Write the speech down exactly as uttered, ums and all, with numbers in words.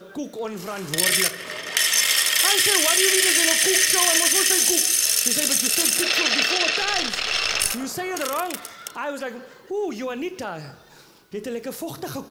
koek onverantwoordelik. I said, what do you mean there's a cook show? I must not say cook. He said, but you said cook for before times. You say it wrong. I was like, ooh, Juanita. Dit 'n lekker vochtige